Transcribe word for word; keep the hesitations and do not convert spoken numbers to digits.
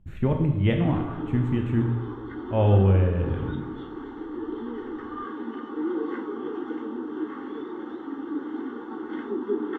fjortende januar tyve fireogtyve, og øh,